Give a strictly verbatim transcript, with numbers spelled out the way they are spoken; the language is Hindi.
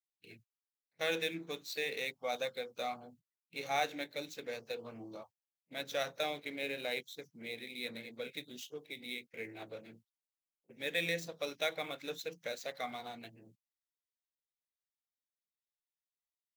कि हर दिन खुद से एक वादा करता हूँ कि आज मैं कल से बेहतर बनूँगा। मैं चाहता हूँ कि मेरी लाइफ सिर्फ़ मेरे लिए नहीं बल्कि दूसरों के लिए एक प्रेरणा बने। मेरे लिए सफलता का मतलब सिर्फ़ पैसा कमाना नहीं।